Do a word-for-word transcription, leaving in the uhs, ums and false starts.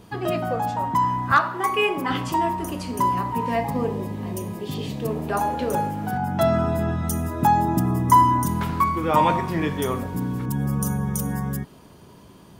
Behave করছো? আপনাকে না চেনার তো কিছু নেই, আপনি তো এখন মানে বিশিষ্ট ডক্টর। আমাকে চিনে দিও না।